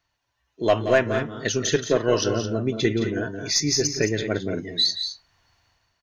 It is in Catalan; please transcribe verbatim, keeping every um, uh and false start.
L'emblema és un cercle rosa amb la mitja lluna i sis estrelles vermelles.